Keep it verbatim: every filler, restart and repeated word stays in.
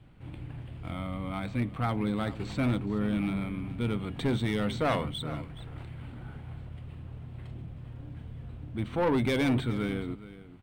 Uh, I think probably like the Senate, we're in a bit of a tizzy ourselves. Uh, before we get into the